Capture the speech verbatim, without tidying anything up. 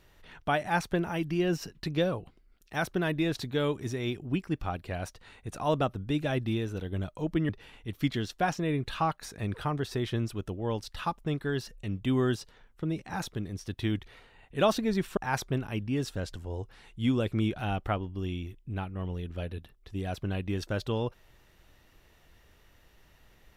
by Aspen Ideas to Go. Aspen Ideas to Go is a weekly podcast. It's all about the big ideas that are going to open your... It features fascinating talks and conversations with the world's top thinkers and doers from the Aspen Institute. It also gives you Aspen Ideas Festival. You, like me, uh, probably not normally invited to the Aspen Ideas Festival.